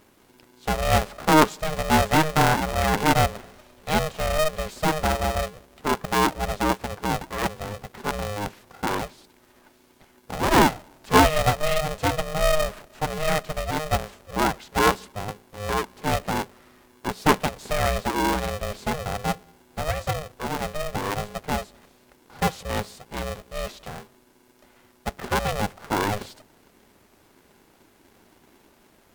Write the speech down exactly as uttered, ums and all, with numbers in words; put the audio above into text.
So we have crossed into November and we are heading into December, where we talk about what is often called Advent, the coming of Christ. I want to tell you that we intend to move from here to the end of Mark's Gospel. We don't take a, a second series on in December, but the reason I want to do that is because Christmas and Easter, the coming of Christ,